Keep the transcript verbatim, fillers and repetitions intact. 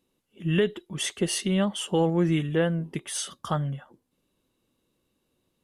Yella-d uskasi sɣur wid yellan deg tzeɣɣa-nni.